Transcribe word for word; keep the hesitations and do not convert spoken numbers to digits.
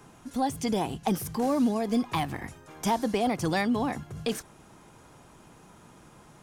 Plus today and score more than ever. Tap the banner to learn more. Ex-